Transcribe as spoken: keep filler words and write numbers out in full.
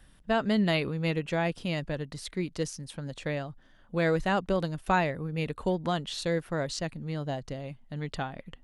About midnight, we made a dry camp at a discreet distance from the trail, where, without building a fire, we made a cold lunch served for our second meal that day, and retired.